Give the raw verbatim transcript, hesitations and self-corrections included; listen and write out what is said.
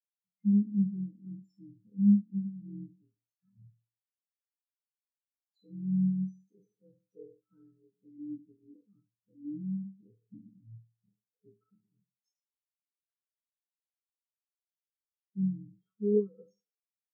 听一个二十分钟的Join us to satisfy the misery of the not witness to Christ. Being towards